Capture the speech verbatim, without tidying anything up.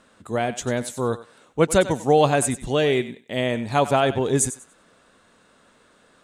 grad transfer. What type of role has he played, and how valuable is it?